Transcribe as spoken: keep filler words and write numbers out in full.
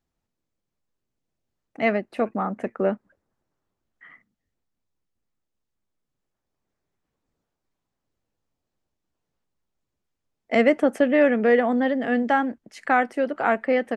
Evet, çok mantıklı. Evet, hatırlıyorum. Böyle onların önden çıkartıyorduk, arkaya